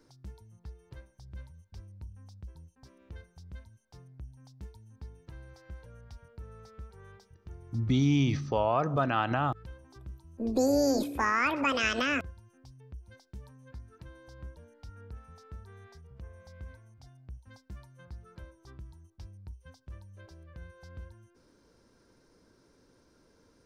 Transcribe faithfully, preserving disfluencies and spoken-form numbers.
B for banana. B for banana.